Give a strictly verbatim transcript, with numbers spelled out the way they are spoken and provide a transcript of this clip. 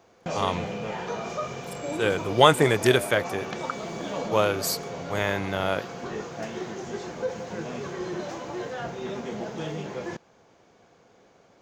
Um, the the one thing that did affect it was when, uh